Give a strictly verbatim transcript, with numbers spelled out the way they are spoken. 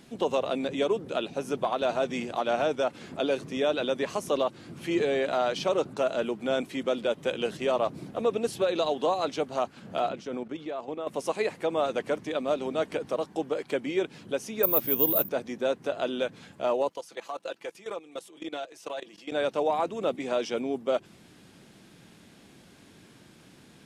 ينتظر أن يرد الحزب على هذه على هذا الاغتيال الذي حصل في شرق لبنان في بلدة الخيارة. أما بالنسبة إلى أوضاع الجبهة الجنوبية هنا فصحيح كما ذكرت أمال هناك ترقب كبير لا سيما في ظل التهديدات والتصريحات الكثيرة من مسؤولين إسرائيليين يتوعدون بها جنوب